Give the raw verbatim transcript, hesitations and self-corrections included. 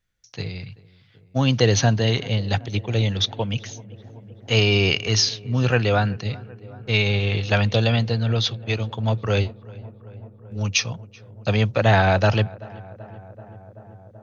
este, muy interesante en las películas y en los cómics. Eh, es muy relevante. Eh, lamentablemente no lo supieron cómo aprovechar mucho. También para darle